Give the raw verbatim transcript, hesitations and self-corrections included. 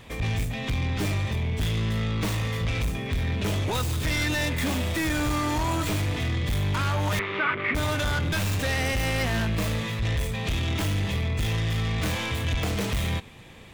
Was feeling confused. I wish I could understand.